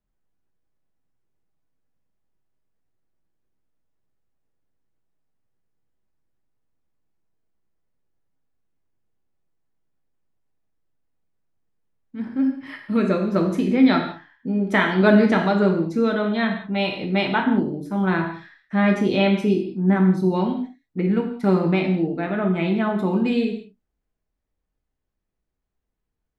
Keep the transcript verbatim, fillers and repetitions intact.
Ừ, giống giống chị thế nhở. Ừ, chẳng gần như chẳng bao giờ ngủ trưa đâu nha, mẹ mẹ bắt ngủ xong là hai chị em chị nằm xuống, đến lúc chờ mẹ ngủ cái bắt đầu nháy nhau trốn đi.